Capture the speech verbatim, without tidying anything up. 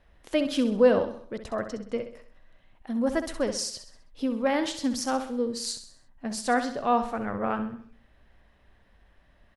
"Think you will," retorted Dick, and with a twist, he wrenched himself loose and started off on a run.